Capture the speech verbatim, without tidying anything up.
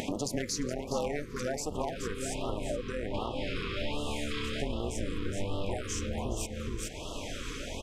It just makes you want to play less of Rockers all day.